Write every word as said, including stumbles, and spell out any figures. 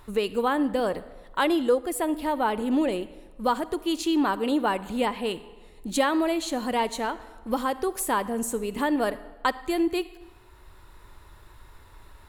वेगवान दर आणि लोकसंख्या वाढीमुळे वाहतुकीची मागणी वाढली आहे, ज्यामुळे शहराच्या वाहतूक साधनसुविधांवर आत्यंतिक